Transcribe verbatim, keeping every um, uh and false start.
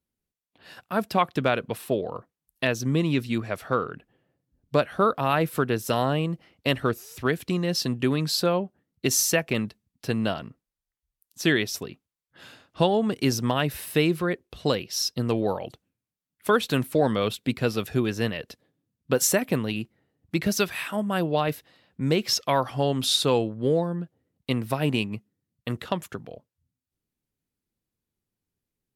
I've talked about it before, as many of you have heard, but her eye for design and her thriftiness in doing so is second to none. Seriously, home is my favorite place in the world. First and foremost because of who is in it, but secondly, because of how my wife makes our home so warm, inviting, and comfortable.